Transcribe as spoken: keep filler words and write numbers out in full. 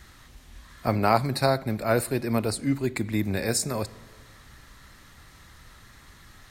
Am Nachmittag nimmt Alfred immer das übrig gebliebene Essen aus